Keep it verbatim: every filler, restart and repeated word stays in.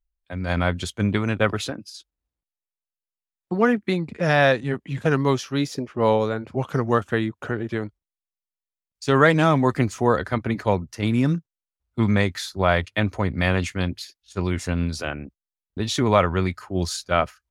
And then I've just been doing it ever since. What have been uh, your, your kind of most recent role, and what kind of work are you currently doing? So right now I'm working for a company called Tanium, who makes like endpoint management solutions, and they just do a lot of really cool stuff.